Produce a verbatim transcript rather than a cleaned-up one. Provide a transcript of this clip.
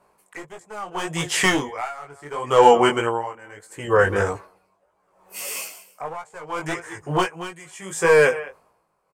If it's not Wendy Chu, I honestly don't know what women are on N X T right now. I watched that Wendy. Wendy Chu said